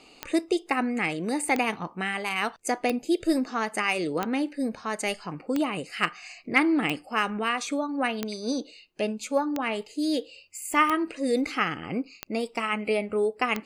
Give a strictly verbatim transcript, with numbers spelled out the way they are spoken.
พฤติกรรมไหนเมื่อแสดงออกมาแล้วจะเป็นที่พึงพอใจหรือว่าไม่พึงพอใจของผู้ใหญ่ค่ะนั่นหมายความว่าช่วงวัยนี้เป็นช่วงวัยที่สร้างพื้นฐานในการเรียนรู้การ